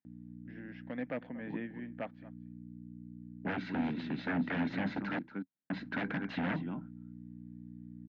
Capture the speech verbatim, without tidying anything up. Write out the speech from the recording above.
Je, je connais pas trop, mais j'ai vu une partie. Oui, c'est intéressant, c'est très, très, c'est très captivant.